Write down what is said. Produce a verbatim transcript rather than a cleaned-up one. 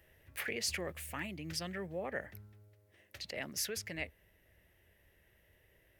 prehistoric findings underwater. Today on the Swiss Connect,